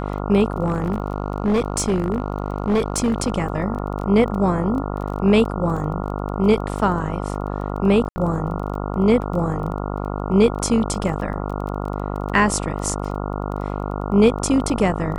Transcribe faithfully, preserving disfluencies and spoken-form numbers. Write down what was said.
make one, knit two, knit two together, knit one, make one, knit five, make one, knit one, knit two together, asterisk, knit two together,